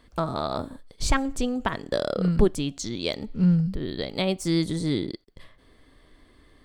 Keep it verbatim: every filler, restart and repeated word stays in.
呃香精版的不羁之言，嗯，对对对，那一支就是